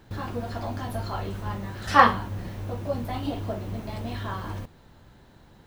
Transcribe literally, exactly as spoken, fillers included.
ค่ะคุณนะคะต้องการจะขอรีฟันนะคะรบกวนแจ้งเหตุผลนิดนึงได้ไหมคะ